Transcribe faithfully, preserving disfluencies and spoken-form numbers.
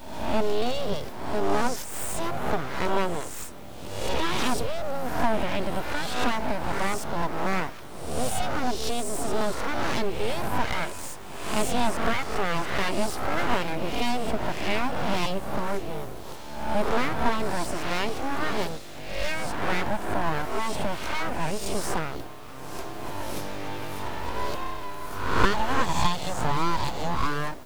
and maybe the most simple among us. Now, as we move further into the first chapter of the Gospel of Mark, we see one of Jesus' most humble and beautiful acts, as he is baptized by his forerunner who came to prepare the way for him. With Mark one, verses nine to eleven, here's Robert Farr, pastor of Calvary, Tucson. Father, I thank you for all that you are